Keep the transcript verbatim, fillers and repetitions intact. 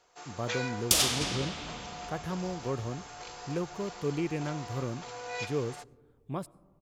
ᱵᱟᱫᱚᱢ ᱞᱟᱹᱣᱠᱟᱹ ᱢᱩᱴᱷᱟᱹᱱ, ᱠᱟᱴᱷᱟᱢᱳ ᱜᱚᱲᱦᱚᱱ, ᱞᱟᱹᱣᱠᱟᱹ ᱛᱚᱞᱤ ᱨᱮᱱᱟᱜ ᱫᱷᱚᱨᱚᱱ, ᱡᱚᱥ,